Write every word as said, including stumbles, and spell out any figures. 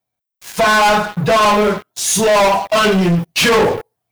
five dollar slaw onion cure.